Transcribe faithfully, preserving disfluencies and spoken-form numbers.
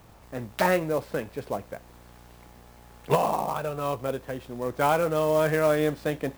And bang, they'll sink just like that. Oh, I don't know if meditation works. I don't know. Here I am sinking.